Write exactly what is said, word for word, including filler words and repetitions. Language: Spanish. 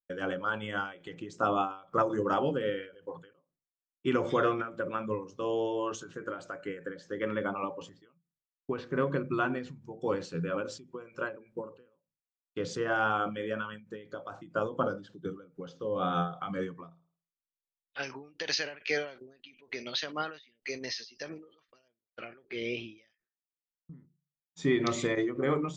de Alemania, y que aquí estaba Claudio Bravo de, de portero. Y lo fueron alternando los dos, etcétera, hasta que Ter Stegen le ganó la posición. Pues creo que el plan es un poco ese, de a ver si pueden traer un portero que sea medianamente capacitado para discutirle el puesto a, a medio plazo. Algún tercer arquero, algún equipo que no sea malo, sino que necesita minutos para demostrar lo que es y ya. Sí, no sé, yo creo, no,